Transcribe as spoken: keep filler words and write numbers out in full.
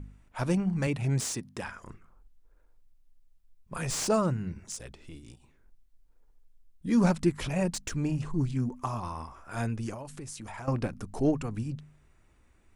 Having made him sit down, "My son," said he, "you have declared to me who you are, and the office you held at the court of Egypt.